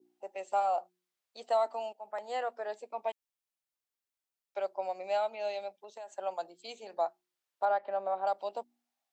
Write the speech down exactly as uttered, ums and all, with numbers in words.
pesada. Y estaba con un compañero, pero ese compañero, pero como a mí me daba miedo, yo me puse a hacerlo más difícil, va, para que no me bajara puntos.